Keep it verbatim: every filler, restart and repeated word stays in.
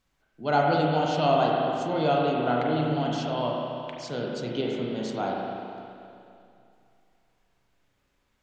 what I really want y'all, like, before y'all leave, what I really want y'all to, to get from this, like,